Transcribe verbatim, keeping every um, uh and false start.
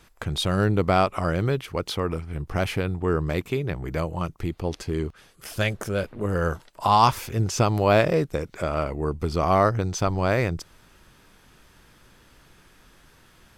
concerned about our image, what sort of impression we're making, and we don't want people to think that we're off in some way, that uh, we're bizarre in some way. And